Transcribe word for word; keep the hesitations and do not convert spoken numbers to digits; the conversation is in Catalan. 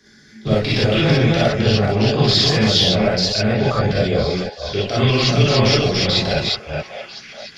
L'arquitectura militar desenvolupa els sistemes generats en època anterior, adoptant-los d'una forma capacitat.